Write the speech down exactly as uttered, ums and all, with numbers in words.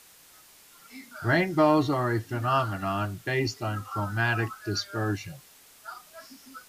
Rainbows are a phenomenon based on chromatic dispersion.